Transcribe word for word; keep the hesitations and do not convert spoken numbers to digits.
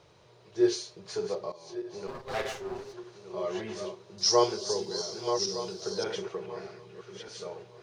this to the uh, you know actual uh, reason drumming program, you know, the production program. So